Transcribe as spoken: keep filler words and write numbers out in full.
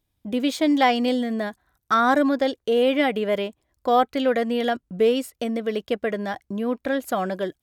division ലൈനിൽ നിന്ന് ആറ് മുതൽ ഏഴ് അടി വരെ, കോർട്ടിലുടനീളം ബേസ് എന്ന് വിളിക്കപ്പെടുന്ന ന്യൂട്രൽ സോണുകൾ